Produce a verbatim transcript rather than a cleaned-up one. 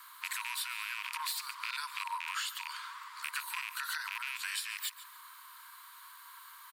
Просто ляпнула бы что. Какой, какая валюта, извините.